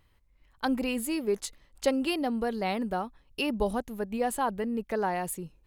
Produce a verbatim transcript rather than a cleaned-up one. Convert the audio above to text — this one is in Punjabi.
ਅੰਗਰੇਜ਼ੀ ਵਿਚ ਚੰਗੇ ਨੰਬਰ ਲੈਣ ਦਾ ਇਹ ਬਹੁਤ ਵਧੀਆ ਸਾਧਨ ਨਿਕਲ ਆਇਆ ਸੀ.